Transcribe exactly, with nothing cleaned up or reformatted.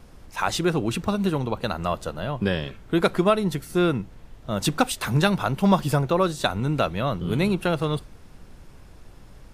사십에서 오십 퍼센트 정도밖에 안 나왔잖아요. 네. 그러니까 그 말인즉슨 어, 집값이 당장 반토막 이상 떨어지지 않는다면 음. 은행 입장에서는